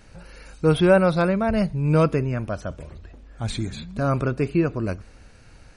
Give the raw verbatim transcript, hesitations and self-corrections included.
Los ciudadanos alemanes no tenían pasaporte. Así es. Estaban protegidos por la